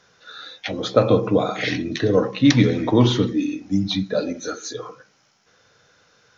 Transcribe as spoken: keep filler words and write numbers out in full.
Allo stato attuale l'intero archivio è in corso di digitalizzazione.